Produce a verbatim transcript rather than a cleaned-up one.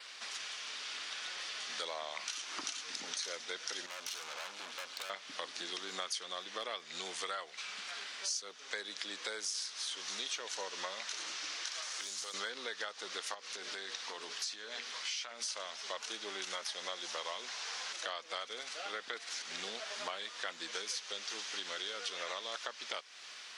de la funcția de primar general din partea Partidului Național Liberal. Nu vreau să periclitez sub nicio formă, prin bănuieli legate de fapte de corupție, șansa Partidului Național Liberal ca atare. Repet, nu mai candidez pentru primăria generală a Capitalei.